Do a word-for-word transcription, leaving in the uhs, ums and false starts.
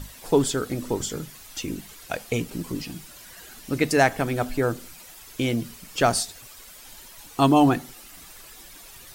closer and closer to a, a conclusion. We'll get to that coming up here in just a moment.